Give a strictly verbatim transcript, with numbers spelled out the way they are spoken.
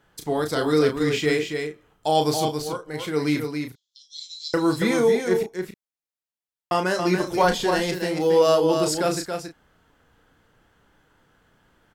Sports. I really appreciate, appreciate all the support. All the support. Make sure to leave, leave a review. A review. If, if you comment, comment, leave a question, leave a question anything, anything we'll, uh, we'll, uh, discuss, we'll discuss it. it.